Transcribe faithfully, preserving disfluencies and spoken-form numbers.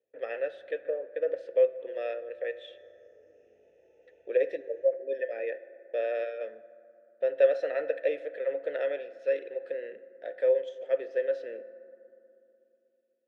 معناش كده وكده، بس برضه ما ما نفعتش. ولقيت الموضوع ممل معايا. ف... فانت مثلا عندك اي فكرة ممكن اعمل ازاي، ممكن اكون صحابي ازاي مثلا؟